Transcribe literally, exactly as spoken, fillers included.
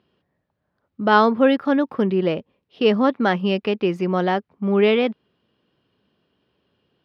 বাওঁ ভৰিখনো খুন্দিলে শেহত মাহীয়েকে তেজীমলাক মূৰেৰে